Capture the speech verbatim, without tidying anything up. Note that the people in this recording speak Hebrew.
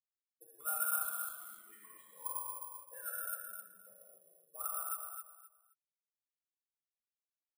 פופולר למה שאנשים מדברים במשקעות, אלא